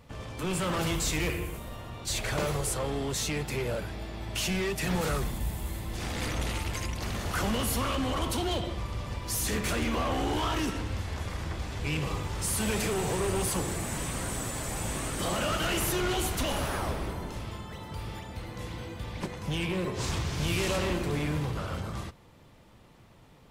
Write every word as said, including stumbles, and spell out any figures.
無様に散れ。力の差を教えてやる。消えてもらう。この空もろとも世界は終わる。今全てを滅ぼそう。パラダイスロスト。逃げろ。逃げられるというのだ。